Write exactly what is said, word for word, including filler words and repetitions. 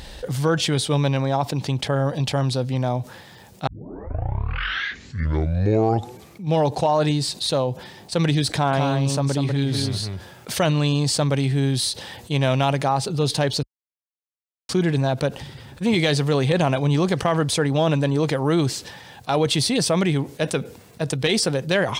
virtuous woman, and we often think ter- in terms of, you know, uh, you know, moral moral qualities. So somebody who's kind, kind somebody, somebody who's mm-hmm. friendly, somebody who's, you know, not a gossip, those types of included in that. But I think you guys have really hit on it. When you look at Proverbs thirty-one and then you look at Ruth, uh, what you see is somebody who at the at the base of it, they're